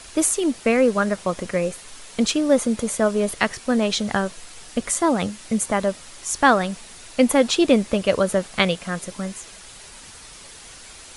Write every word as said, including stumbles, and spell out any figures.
This seemed very wonderful to Grace, and she listened to Sylvia's explanation of excelling instead of spelling, and said she didn't think it was of any consequence.